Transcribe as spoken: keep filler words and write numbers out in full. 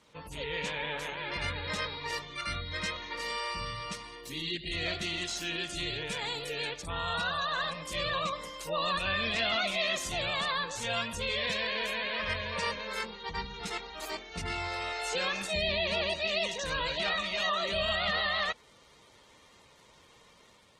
离别的时间也长久，我们俩也相相见，相距的这样遥远。